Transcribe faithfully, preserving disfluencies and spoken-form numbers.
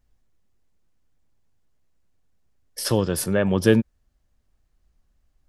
そうですね、もう全